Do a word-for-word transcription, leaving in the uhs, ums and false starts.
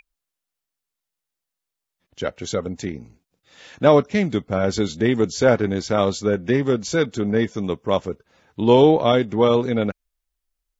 Chapter seventeen. Now it came to pass, as David sat in his house, that David said to Nathan the prophet, Lo, I dwell in an